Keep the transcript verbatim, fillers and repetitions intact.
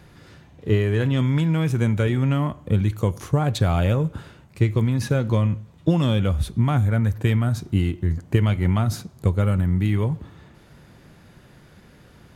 Eh, del año mil novecientos setenta y uno, el disco Fragile, que comienza con uno de los más grandes temas y el tema que más tocaron en vivo.